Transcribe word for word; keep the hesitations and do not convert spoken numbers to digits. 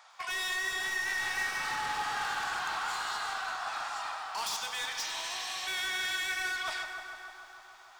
Açtı bir